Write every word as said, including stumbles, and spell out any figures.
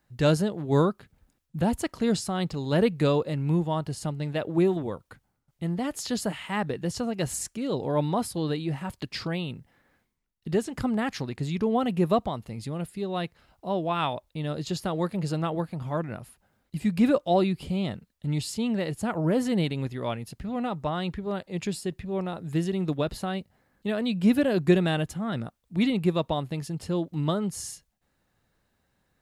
doesn't work, that's a clear sign to let it go and move on to something that will work. And that's just a habit. That's just like a skill or a muscle that you have to train. It doesn't come naturally because you don't want to give up on things. You want to feel like, oh, wow, you know, it's just not working because I'm not working hard enough. If you give it all you can and you're seeing that it's not resonating with your audience, if people are not buying, people are not interested, people are not visiting the website, you know, and you give it a good amount of time. We didn't give up on things until months